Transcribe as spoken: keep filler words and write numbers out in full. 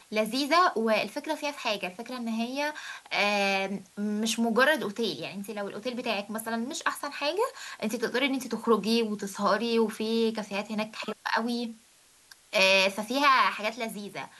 لذيذة، والفكرة فيها في حاجة، الفكرة إن هي آمم، مش مجرد أوتيل، يعني أنتِ لو الأوتيل بتاعِك مثلًا مش أحسن حاجة، أنتِ تقدري إن أنتِ تخرجي وتسهري، وفي كافيهات هناك حلوة أوي، آآ، ففيها حاجات لذيذة.